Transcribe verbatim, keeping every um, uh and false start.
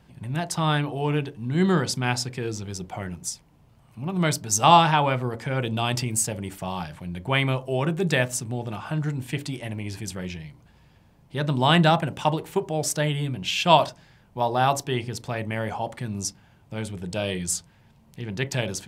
and in that time ordered numerous massacres of his opponents. One of the most bizarre, however, occurred in nineteen seventy-five, when Nguema ordered the deaths of more than one hundred fifty enemies of his regime. He had them lined up in a public football stadium and shot, while loudspeakers played Mary Hopkins' "Those Were the Days." Even dictators